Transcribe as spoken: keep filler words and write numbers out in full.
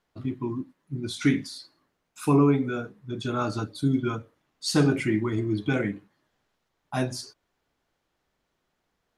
people in the streets following the, the janazah to the cemetery where he was buried. And